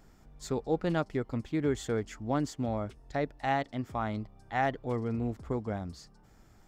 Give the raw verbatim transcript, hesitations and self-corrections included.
So open up your computer search once more, type add and find add or remove programs.